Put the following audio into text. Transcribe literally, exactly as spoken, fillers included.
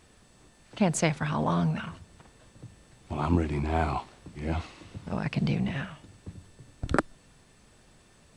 Can't say for how long, though. Well, I'm ready now, yeah? Oh, I can do now.